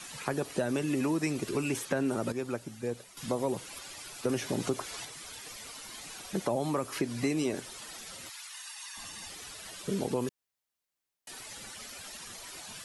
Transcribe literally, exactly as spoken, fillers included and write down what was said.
حاجه بتعمل لي لودنج تقول لي استنى انا بجيب لك الداتا. ده غلط، ده مش منطقي. انت عمرك في الدنيا الموضوع مش